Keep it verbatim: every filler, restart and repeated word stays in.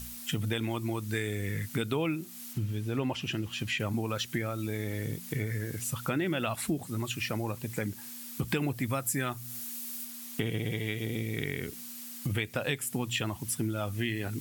יש הבדל מאוד מאוד גדול, וזה לא משהו שאני חושב שאמור להשפיע על שחקנים, אלא הפוך, זה משהו שאמור לתת להם יותר מוטיבציה, ואת האקסטרות שאנחנו צריכים להביא